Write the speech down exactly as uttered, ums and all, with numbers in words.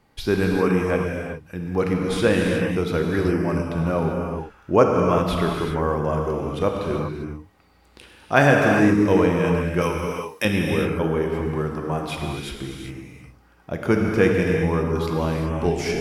in what he had and what he was saying, because I really wanted to know what the monster from Mar-a-Lago was up to. I had to leave O A N and go anywhere away from where the monster was speaking. I couldn't take any more of this lying bullshit.